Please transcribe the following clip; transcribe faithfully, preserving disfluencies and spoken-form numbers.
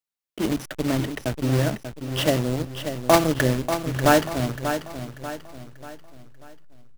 die Instrumente Klavier, Cello, Orgel und weiter, weiter, weiter, weiter, weiter.